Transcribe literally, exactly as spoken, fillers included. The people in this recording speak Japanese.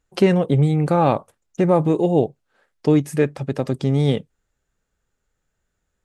系の移民がケバブをドイツで食べたときに、